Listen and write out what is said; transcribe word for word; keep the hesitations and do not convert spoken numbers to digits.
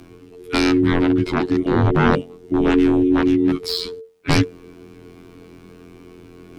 And we're going to be talking all about millennial money myths.